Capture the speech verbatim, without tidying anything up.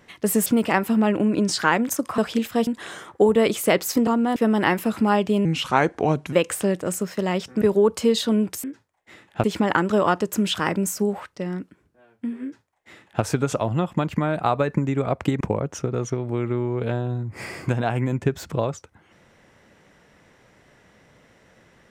Das ist nicht einfach mal, um ins Schreiben zu kommen, auch hilfreich. Oder ich selbst finde, wenn man einfach mal den Schreibort wechselt, also vielleicht einen Bürotisch und sich mal andere Orte zum Schreiben sucht. Ja. Mhm. Hast du das auch noch manchmal, Arbeiten, die du abgeben, Ports oder so, wo du äh, deine eigenen Tipps brauchst?